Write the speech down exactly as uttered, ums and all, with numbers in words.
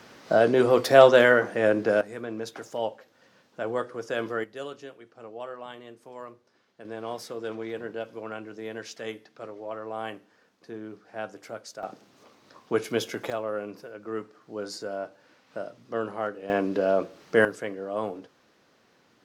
a new hotel there, and uh, him and Mister Falk, I worked with them very diligent. We put a water line in for them, and then also then we ended up going under the interstate to put a water line to have the truck stop, which Mister Keller and a group was uh, uh, Bernhardt and uh, Baronfinger owned.